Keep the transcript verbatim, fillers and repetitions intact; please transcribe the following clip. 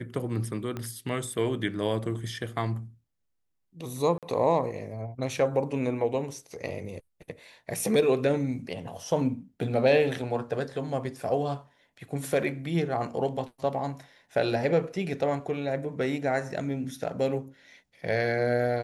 دي بتاخد من صندوق الاستثمار السعودي اللي هو تركي الشيخ عمرو. بالظبط اه، يعني انا شايف برضو ان الموضوع مست... يعني هيستمر قدام، يعني خصوصا بالمبالغ المرتبات اللي هم بيدفعوها، بيكون في فرق كبير عن اوروبا طبعا. فاللعيبه بتيجي طبعا، كل لعيب بيبقى يجي عايز يأمن مستقبله. آه